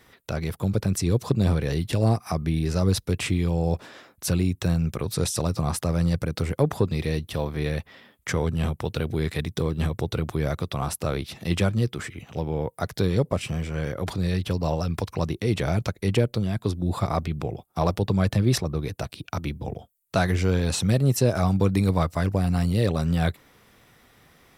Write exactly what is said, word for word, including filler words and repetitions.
tak je v kompetencii obchodného riaditeľa, aby zabezpečil celý ten proces, celé to nastavenie, pretože obchodný riaditeľ vie, čo od neho potrebuje, kedy to od neho potrebuje, ako to nastaviť. há er netuší, lebo ak to je opačne, že obchodný riaditeľ dal len podklady há er, tak há er to nejako zbúcha, aby bolo. Ale potom aj ten výsledok je taký, aby bolo. Takže smernice a onboardingová pipeline nie je len nejak